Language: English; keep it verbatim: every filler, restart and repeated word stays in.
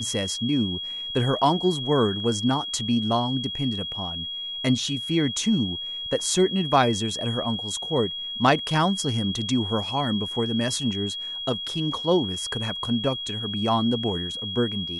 princess knew that her uncle's word was not to be long depended upon, and she feared, too, that certain advisers at her uncle's court might counsel him to do her harm before the messengers of King Clovis could have conducted her beyond the borders of Burgundy.